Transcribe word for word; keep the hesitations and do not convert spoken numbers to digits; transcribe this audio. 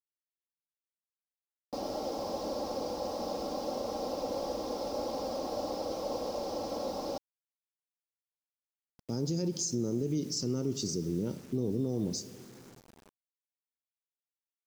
Bence her ikisinden de bir senaryo çizelim ya. Ne olur ne olmaz.